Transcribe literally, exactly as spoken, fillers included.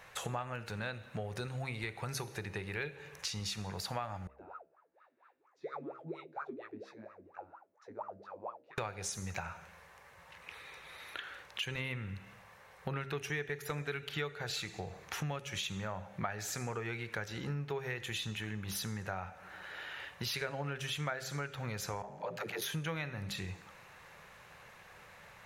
소망을 두는 모든 홍익의 권속들이 되기를 진심으로 소망합니다. 지금은 홍익 가족 예배 시간입니다. 제가 먼저 기도하겠습니다. 주님, 오늘도 주의 백성들을 기억하시고 품어주시며 말씀으로 여기까지 인도해 주신 줄 믿습니다. 이 시간 오늘 주신 말씀을 통해서 어떻게 순종했는지,